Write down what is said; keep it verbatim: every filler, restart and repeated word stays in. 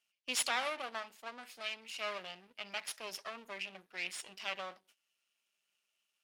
He starred along former Flame Sherilyn in Mexico's own version of Grease entitled